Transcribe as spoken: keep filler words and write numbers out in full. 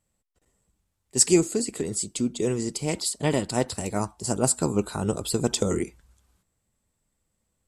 Das Geophysical Institute der Universität ist einer der drei Träger des Alaska Volcano Observatory.